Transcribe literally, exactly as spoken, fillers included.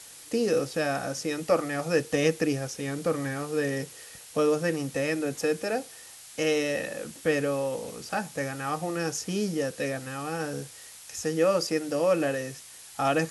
O sea, hacían torneos de Tetris, hacían torneos de juegos de Nintendo, etcétera. Eh, pero, ¿sabes? Te ganabas una silla, te ganabas, qué sé yo, cien dólares. Ahora es